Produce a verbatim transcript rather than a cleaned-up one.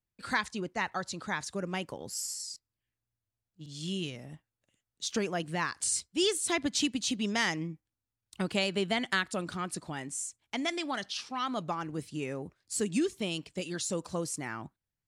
crafty with that, arts and crafts, go to Michael's. Yeah. Straight like that. These type of cheapy cheapy men, okay, they then act on consequence, and then they want to trauma bond with you, so you think that you're so close now.